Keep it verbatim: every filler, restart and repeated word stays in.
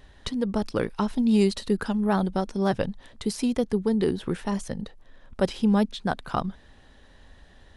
The butler often used to come round about eleven to see that the windows were fastened, but he might not come.